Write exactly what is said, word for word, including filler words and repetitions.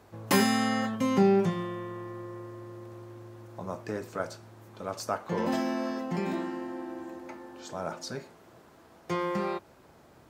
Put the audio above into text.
on that third fret, so that's that chord, just like that, see?